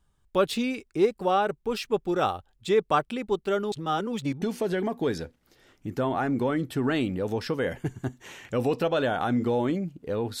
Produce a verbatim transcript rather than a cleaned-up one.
પછી, એકવાર પુષ્પપુરા, જે પાટલીપુત્રનું માનું જ Vou fazer alguma coisa. Então, I'm going to rain, eu vou chover. Eu vou trabalhar, I'm going, eu